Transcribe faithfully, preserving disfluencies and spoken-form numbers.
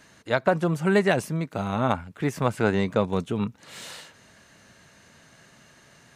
약간 좀 설레지 않습니까? 크리스마스가 되니까 뭐 좀